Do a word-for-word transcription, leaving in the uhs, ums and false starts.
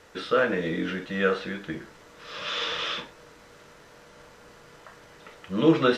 Писания и жития святых. Нужно